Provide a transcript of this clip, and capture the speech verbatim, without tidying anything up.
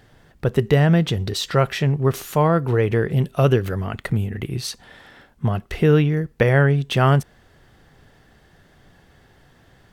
But the damage and destruction were far greater in other Vermont communities. Montpelier, Barrie, Johnson.